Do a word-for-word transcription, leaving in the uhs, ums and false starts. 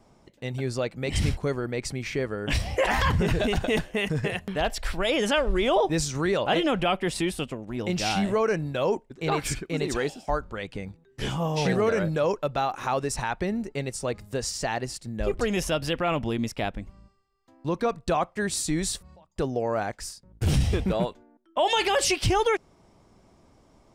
And he was like, makes me quiver, makes me shiver. That's crazy. Is that real? This is real. I didn't know Doctor Seuss was a real and guy. And she wrote a note, and it's, and it's heartbreaking. Oh, she wrote a right. note about how this happened, and it's like the saddest note. Can you bring this up, Zipper? I don't believe me, he's capping. Look up Doctor Seuss fucked a Lorax. Don't. Oh my god, she killed her!